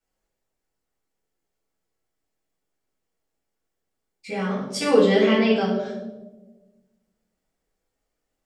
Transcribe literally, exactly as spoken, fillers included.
这样，其实我觉得他那个